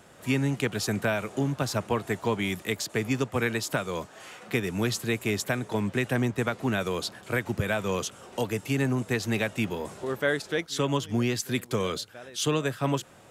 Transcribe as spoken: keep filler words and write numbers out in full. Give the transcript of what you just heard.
Tienen que presentar un pasaporte COVID expedido por el Estado que demuestre que están completamente vacunados, recuperados o que tienen un test negativo. Somos muy estrictos. Solo dejamos